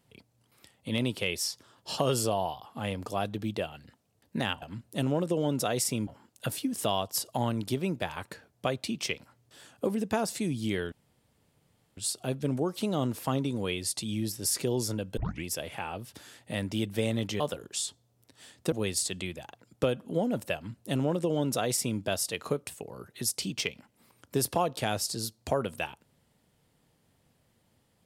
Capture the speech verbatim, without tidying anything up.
In any case, huzzah, I am glad to be done. Now, and one of the ones I seem, a few thoughts on giving back by teaching. Over the past few years, I've been working on finding ways to use the skills and abilities I have and the advantages of others. There are ways to do that, but one of them, and one of the ones I seem best equipped for, is teaching. This podcast is part of that.